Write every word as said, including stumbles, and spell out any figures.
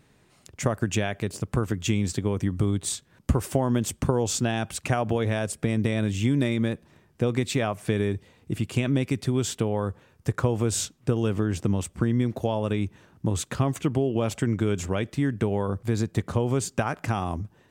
trucker jackets, the perfect jeans to go with your boots, performance pearl snaps, cowboy hats, bandanas, you name it. They'll get you outfitted. If you can't make it to a store, Tecovas delivers the most premium quality, most comfortable Western goods right to your door. Visit tecovas dot com.